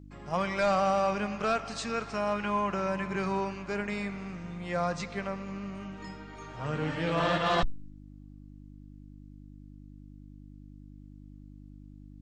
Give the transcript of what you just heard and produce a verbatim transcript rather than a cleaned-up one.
നാം എല്ലാവരും പ്രാർത്ഥിച്ചു കർത്താവിനോട് അനുഗ്രഹവും കരുണയും യാചിക്കണം.